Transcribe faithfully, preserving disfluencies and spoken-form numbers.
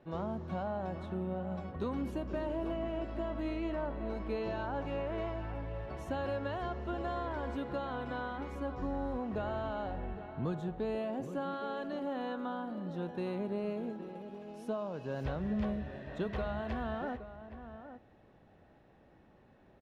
माथा छुआ तुमसे पहले कभी रब के आगे, सर मैं अपना झुका ना सकूंगा। मुझ पे एहसान है मान जो तेरे, सौ जन्म में चुकाना।